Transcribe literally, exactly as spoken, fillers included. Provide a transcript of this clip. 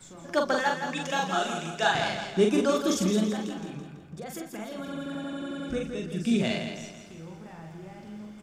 का पलड़ा पूरी तरह भारी दिखता है, लेकिन दोस्तों श्रीलंका की टीम जैसे पहले फिर कर चुकी है।